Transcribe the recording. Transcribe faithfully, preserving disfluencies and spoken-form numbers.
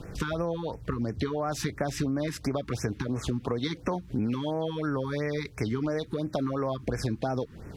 El Estado prometió hace casi un mes que iba a presentarnos un proyecto, no lo he, que yo me dé cuenta, no lo ha presentado.